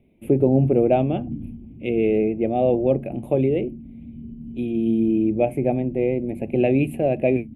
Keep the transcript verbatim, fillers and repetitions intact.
Fui con un programa eh, llamado Work and Holiday y básicamente me saqué la visa de acá